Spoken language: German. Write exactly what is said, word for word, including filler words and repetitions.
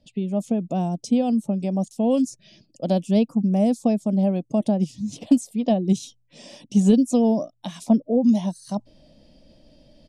Beispiel Joffrey Baratheon von Game of Thrones oder Draco Malfoy von Harry Potter, die finde ich ganz widerlich. Die sind so ach, von oben herab